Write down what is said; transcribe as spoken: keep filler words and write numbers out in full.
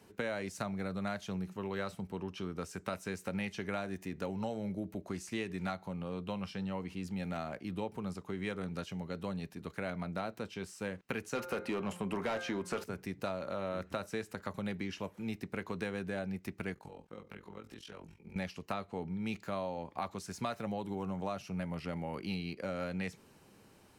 p-a i sam gradonačelnik vrlo jasno poručili da se ta cesta neće graditi, da u novom gupu koji slijedi nakon donošenja ovih izmjena i dopuna, za koji vjerujem da ćemo ga donijeti do kraja mandata, će se precrtati, odnosno drugačije ucrtati ta, ta cesta kako ne bi išla niti preko de ve de-a, niti preko, preko vrtića. Nešto tako mi kao, ako se smatramo odgovornom vlašću, ne možemo i ne smijemo